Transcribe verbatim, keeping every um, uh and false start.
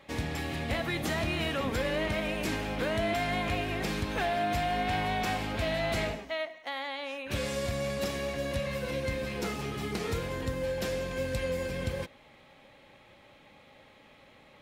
Every day it'll rain, rain, rain.